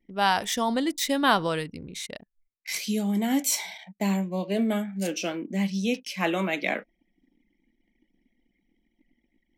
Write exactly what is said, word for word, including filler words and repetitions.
و شامل چه مواردی میشه؟ خیانت در واقع مهدا جان در یک کلام اگر